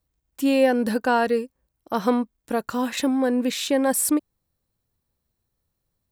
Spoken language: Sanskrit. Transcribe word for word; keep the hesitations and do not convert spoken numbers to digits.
रात्र्ये अन्धकारे अहं प्रकाशम् अन्विष्यन् अस्मि।